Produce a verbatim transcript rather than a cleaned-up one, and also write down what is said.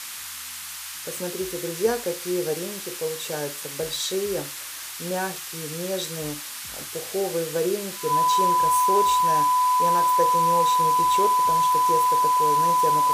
Посмотрите, друзья, какие вареники получаются. Большие, мягкие, нежные, пуховые вареники. Начинка сочная. И она, кстати, не очень и печет, потому что тесто такое, знаете, оно как